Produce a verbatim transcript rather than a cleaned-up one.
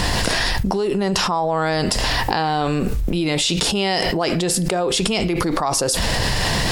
gluten intolerant. Um, you know, she can't like just go, she can't do pre-processed